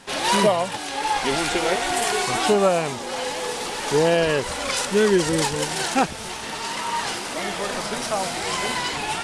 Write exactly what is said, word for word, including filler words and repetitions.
Co? Nie włączyłeś? Włączyłem. Jest. Nie wiem, że...